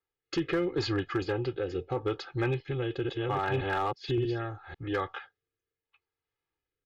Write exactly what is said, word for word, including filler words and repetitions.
Tycho is represented as a puppet manipulated by Herr Syriac.